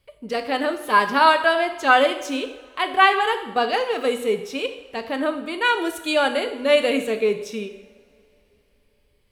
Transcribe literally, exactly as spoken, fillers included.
जखन हम साझा ऑटोमे चढ़ैत छी आ ड्राइवरक बगलमे बैसैत छी तखन हम बिना मुसुकियौने नहि रहि सकैत छी।